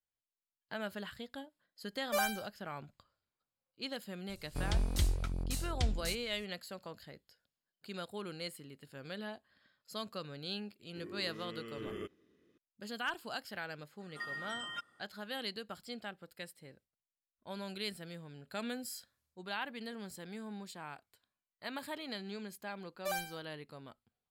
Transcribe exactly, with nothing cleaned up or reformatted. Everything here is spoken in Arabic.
أما في الحقيقة ce terme عنده أكثر عمق. إذا فهمناه كفعل qui peut renvoyer à une action concrète. كما يقولوا الناس اللي تفهملها sans communing il ne peut y avoir de commun. باش نتعرفوا أكثر على مفهوم les communs à travers les deux parties نتاع البودكاست هذا. en anglais نسميهم commons وبالعربي نجم نسميهم مشاعات. أما خلينا اليوم نستعملوا commons ولا les communs.